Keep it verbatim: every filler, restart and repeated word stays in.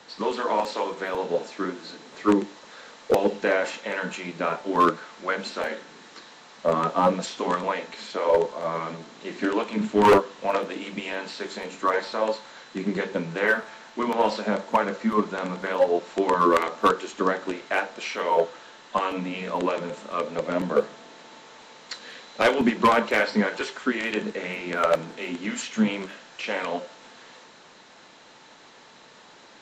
So those are also available through through volt dash energy dot org website uh, on the store link. So um, if you're looking for one of the E B N six inch dry cells, you can get them there. We will also have quite a few of them available for uh, purchase directly at the show on the eleventh of November. I will be broadcasting. I've just created a, um, a Ustream channel